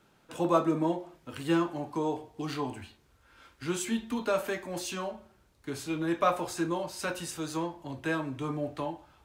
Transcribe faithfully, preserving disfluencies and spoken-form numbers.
Probablement rien encore aujourd'hui. Je suis tout à fait conscient que ce n'est pas forcément satisfaisant en termes de montant,